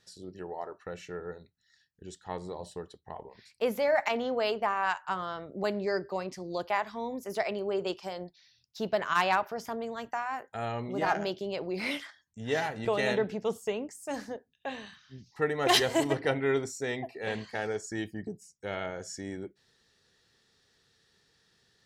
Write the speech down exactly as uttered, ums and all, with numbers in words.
with your water pressure, and it just causes all sorts of problems. Is there any way that um, when you're going to look at homes, is there any way they can keep an eye out for something like that um, without yeah. making it weird? Yeah, you going can. Under people's sinks? Pretty much, you have to look under the sink and kind of see if you could uh, see the